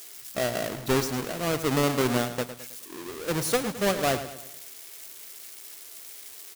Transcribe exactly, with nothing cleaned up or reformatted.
uh, Jason, I don't know if you remember now, but at a certain point, like,